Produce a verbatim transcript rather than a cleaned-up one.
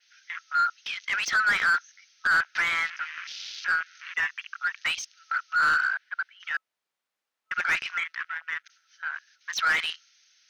Uh, because every time I ask uh, friends or um, you know, people on Facebook, uh, you know, they would recommend a romance, uh, romance writing.